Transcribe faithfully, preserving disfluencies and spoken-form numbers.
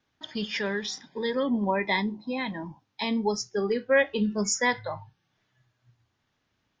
It features little more than piano, and was delivered in falsetto.